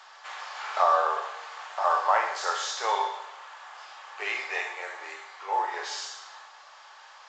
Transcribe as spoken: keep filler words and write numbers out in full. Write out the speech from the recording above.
our, our minds are still bathing in the glorious